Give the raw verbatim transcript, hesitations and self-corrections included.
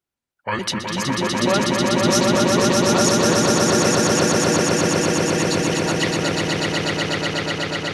Und diesen